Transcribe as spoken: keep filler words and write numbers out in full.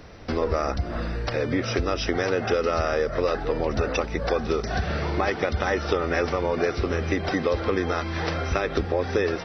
Mnoga bivših naših menadžera je podato možda čak i kod Mike'a Tysona, ne znamo gde su ne ti dospeli na sajtu postoje